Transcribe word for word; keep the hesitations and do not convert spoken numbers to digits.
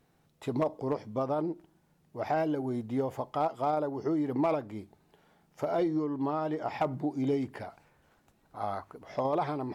timo qurux badan waxaa la weydiiyo faqaala wuxuu yiri malagi fa ayul maali ahabbu ilayka xoolahana